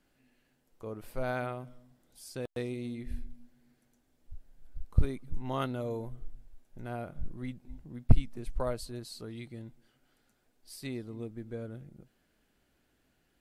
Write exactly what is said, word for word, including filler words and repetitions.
Go to File, Save, click Mono, and I re repeat this process so you can see it a little bit better.